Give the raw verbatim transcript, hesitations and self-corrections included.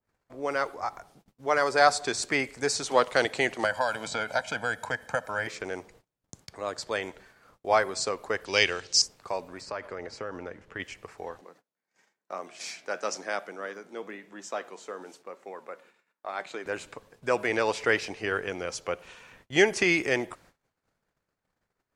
when I, when I was asked to speak, this is what kind of came to my heart. It was a, actually a very quick preparation, and I'll explain why it was so quick later. It's called recycling a sermon that you've preached before. But um, shh, that doesn't happen, right? Nobody recycles sermons before. But uh, actually, there's there'll be an illustration here in this. But unity in